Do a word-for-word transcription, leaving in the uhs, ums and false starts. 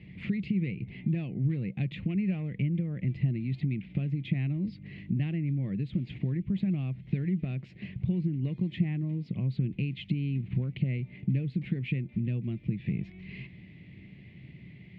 Free T V. No, really, a twenty dollar indoor antenna used to mean fuzzy channels. Not anymore. This one's forty percent off, thirty bucks, pulls in local channels, also in H D, four K, no subscription, no monthly fees.